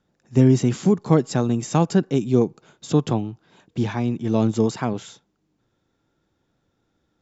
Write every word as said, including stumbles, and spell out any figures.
there is a food court selling Salted Egg Yolk Sotong behind Elonzo's house